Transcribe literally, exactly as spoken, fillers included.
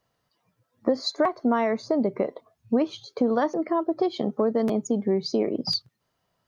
The Stratemeyer Syndicate wished to lessen competition for the Nancy Drew series.